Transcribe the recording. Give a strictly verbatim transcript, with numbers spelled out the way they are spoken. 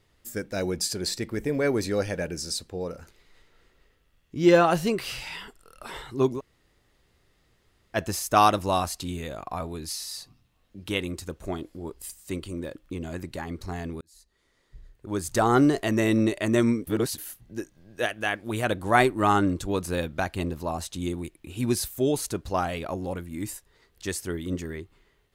that they would sort of stick with him. Where was your head at as a supporter? Yeah, I think, look, at the start of last year, I was getting to the point of thinking that, you know, the game plan was was done, and then and then that that we had a great run towards the back end of last year. We, he was forced to play a lot of youth just through injury.